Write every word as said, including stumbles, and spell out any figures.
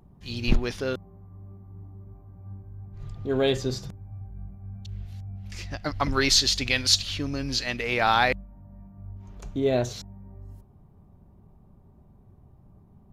Edie with a... You're racist. I'm racist against humans and A I. Yes.